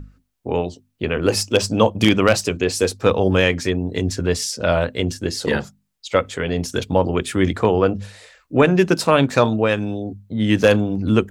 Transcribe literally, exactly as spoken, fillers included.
well, you know, let's let's not do the rest of this. Let's put all my eggs in into this uh, into this sort yeah. of structure and into this model, which is really cool. And when did the time come when you then looked